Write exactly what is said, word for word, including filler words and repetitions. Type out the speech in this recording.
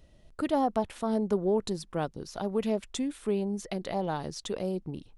Could I but find the Waters brothers, I would have two friends and allies to aid me.